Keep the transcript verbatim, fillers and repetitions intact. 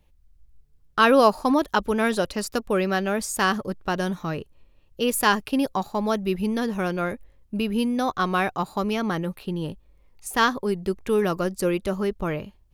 আৰু অসমত আপোনাৰ যথেষ্ট পৰিমাণৰ চাহ উৎপাদন হয় এই চাহখিনি অসমত বিভিন্ন ধৰণৰ বিভিন্ন আমাৰ অসমীয়া মানুহখিনিয়ে চাহ উদ্যোগটোৰ লগত জড়িত হৈ পৰে